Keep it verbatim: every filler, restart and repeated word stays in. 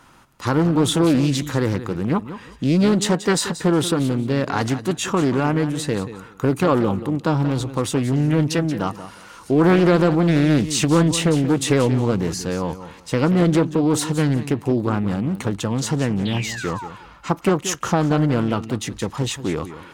다른 곳으로 이직하려 했거든요. 이 년 차 때 사표를 썼는데 아직도 처리를 안 해주세요. 그렇게 얼렁뚱땅하면서 벌써 육 년째입니다. 오래 일하다 보니 직원 채용도 제 업무가 됐어요. 제가 면접 보고 사장님께 보고하면 결정은 사장님이 하시죠. 합격 축하한다는 연락도 직접 하시고요.